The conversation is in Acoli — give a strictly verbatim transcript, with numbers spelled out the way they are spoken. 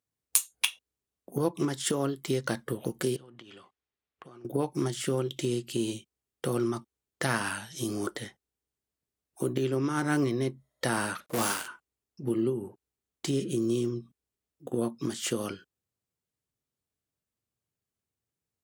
Gwok macol tye ka tuko ki odilo, twon gwok macol tye ki tol matar ingute. Odilo ma rangine tar, kwar, bulu tye inyim gwok macol.